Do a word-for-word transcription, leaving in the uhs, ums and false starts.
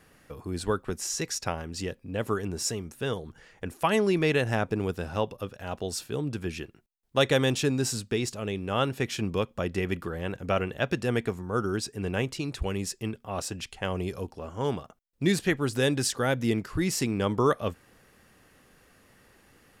who he's worked with six times yet never in the same film, and finally made it happen with the help of Apple's film division. Like I mentioned, this is based on a non-fiction book by David Grann about an epidemic of murders in the nineteen twenties in Osage County, Oklahoma. Newspapers then described the increasing number of